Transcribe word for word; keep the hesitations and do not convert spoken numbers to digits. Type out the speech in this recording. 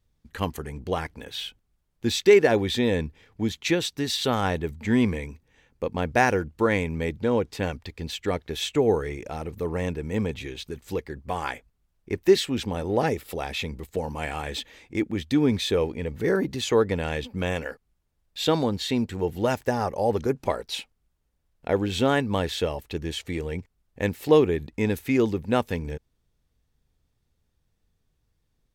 comforting blackness. The state I was in was just this side of dreaming, but my battered brain made no attempt to construct a story out of the random images that flickered by. If this was my life flashing before my eyes, it was doing so in a very disorganized manner. Someone seemed to have left out all the good parts. I resigned myself to this feeling and floated in a field of nothingness.